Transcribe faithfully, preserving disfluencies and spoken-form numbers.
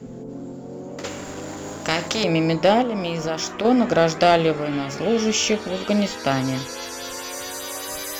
Какими медалями и за что награждали военнослужащих в Афганистане?